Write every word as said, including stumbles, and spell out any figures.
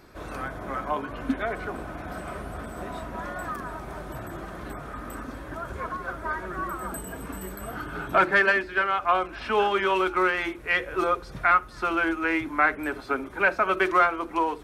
Alright, right, I'll let you go, sure. Okay, ladies and gentlemen, I'm sure you'll agree it looks absolutely magnificent. Let's have a big round of applause.